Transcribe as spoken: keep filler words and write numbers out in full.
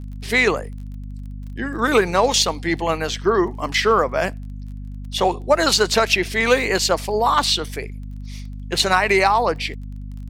Phile. You really know some people in this group, I'm sure of it. So what is the touchy-feely? It's a philosophy. It's an ideology.